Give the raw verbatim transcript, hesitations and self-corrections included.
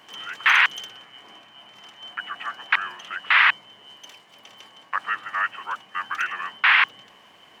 Victor Tango three oh six. Active denied to number eleven.